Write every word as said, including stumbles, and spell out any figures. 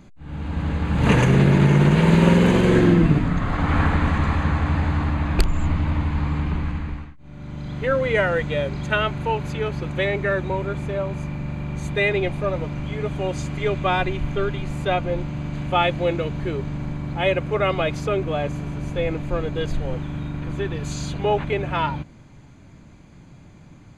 Here we are again, Tom Fotios with Vanguard Motor Sales, standing in front of a beautiful steel body thirty-seven five window coupe. I had to put on my sunglasses to stand in front of this one because it is smoking hot.